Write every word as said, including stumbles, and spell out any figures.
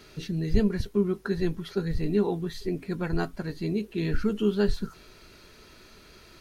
Ҫыннисем республикӑсем пуҫлӑхӗсене областӗн губернаторӗсене килӗшӳ туса сыхнӑ.